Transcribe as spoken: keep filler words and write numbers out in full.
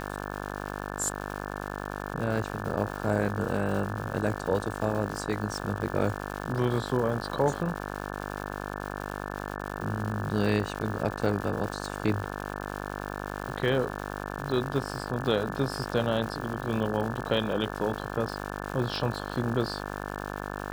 Ja, ich bin auch kein ähm, Elektroautofahrer, deswegen ist es mir egal. Würdest du eins kaufen? Nee, ich bin aktuell mit meinem Auto zufrieden. Okay, das ist, nur der, das ist deine einzige Begründung, warum du kein Elektroauto fährst, weil du schon zufrieden bist.